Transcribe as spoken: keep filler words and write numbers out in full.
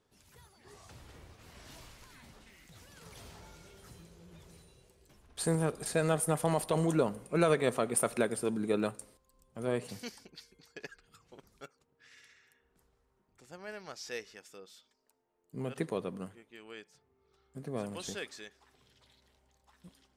Ψάχνει να έρθει να φάμε αυτό μουλό. Όλα δεν και φάω και στα φυλάκια στον πιλικελό. Εδώ έχει. Το θέμα είναι μας έχει αυτός. Με τίποτα μπρο. Με τίποτα μας έχει. Πόσο έξι.